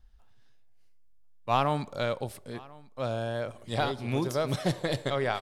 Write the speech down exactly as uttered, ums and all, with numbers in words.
Waarom, uh, of, uh, Waarom uh, ja, moet... We, oh ja,